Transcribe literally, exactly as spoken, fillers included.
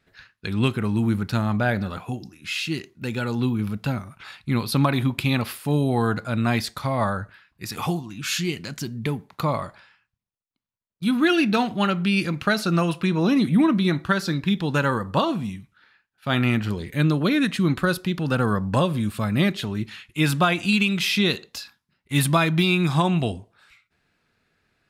They look at a Louis Vuitton bag and they're like, holy shit, they got a Louis Vuitton. You know, somebody who can't afford a nice car, they say, holy shit, that's a dope car. You really don't want to be impressing those people in you. You want to be impressing people that are above you financially. And the way that you impress people that are above you financially is by eating shit, is by being humble.